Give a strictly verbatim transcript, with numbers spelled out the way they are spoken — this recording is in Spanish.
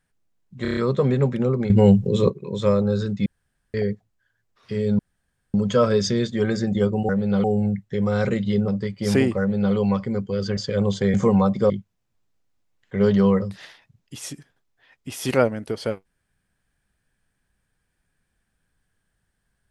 Yo, yo también opino lo mismo, o sea, o sea, en el sentido que eh, muchas veces yo le sentía como enfocarme en algo, un tema de relleno antes que Sí, enfocarme en algo más que me pueda hacer, sea, no sé, informática, creo yo, ¿verdad? y sí, y sí realmente, o sea,